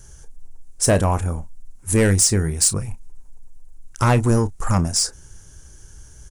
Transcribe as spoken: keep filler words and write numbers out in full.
said Otto, very seriously. "I will promise."